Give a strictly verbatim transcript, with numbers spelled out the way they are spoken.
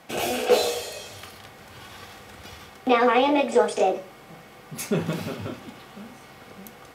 Now I am exhausted.